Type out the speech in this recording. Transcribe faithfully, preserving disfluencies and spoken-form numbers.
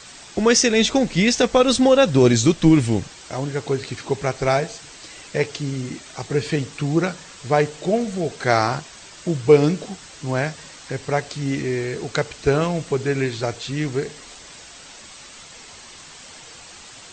Uma excelente conquista para os moradores do Turvo. A única coisa que ficou para trás é que a prefeitura vai convocar o banco, não é, é para que eh, o capitão, o Poder Legislativo